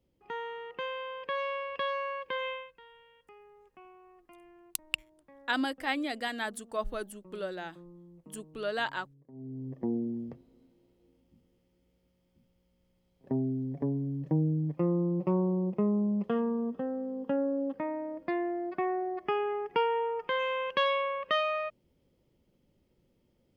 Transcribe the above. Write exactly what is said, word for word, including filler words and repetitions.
Ame kae nye Ghana dukɔ ƒe dukplɔla? Dukplɔla ak...